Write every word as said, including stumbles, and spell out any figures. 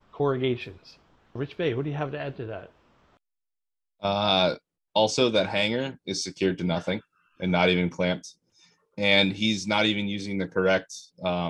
corrugations. Rich Bay, what do you have to add to that? Uh, also, that hanger is secured to nothing and not even clamped. And he's not even using the correct um,